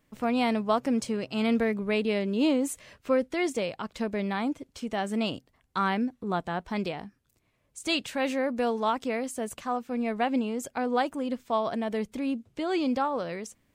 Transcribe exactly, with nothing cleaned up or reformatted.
California, and welcome to Annenberg Radio News for Thursday, October ninth, two thousand eight. I'm Lata Pandya. State Treasurer Bill Lockyer says California revenues are likely to fall another three billion dollars